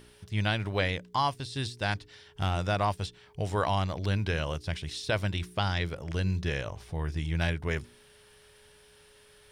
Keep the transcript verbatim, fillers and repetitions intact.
the United Way offices, that uh, that office over on Lyndale. It's actually seventy-five Lyndale for the United Way.